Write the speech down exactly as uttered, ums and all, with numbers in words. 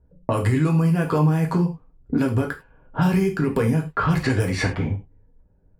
अघिल्लो महिना कमाएको लगभग हरेक रुपैयाँ खर्च गरिसकेँ।